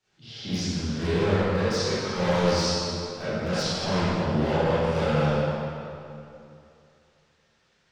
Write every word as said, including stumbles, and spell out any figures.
he's there. That's because at this point a lot of the